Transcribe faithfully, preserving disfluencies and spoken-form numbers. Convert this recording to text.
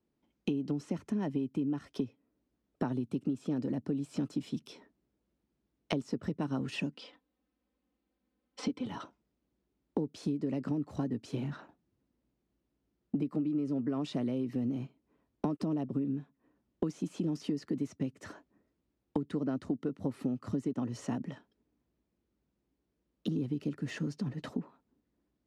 et dont certains avaient été marqués par les techniciens de la police scientifique. Elle se prépara au choc. C'était là, au pied de la grande croix de pierre. Des combinaisons blanches allaient et venaient, hantant la brume, aussi silencieuse que des spectres, autour d'un trou peu profond creusé dans le sable. Il y avait quelque chose dans le trou.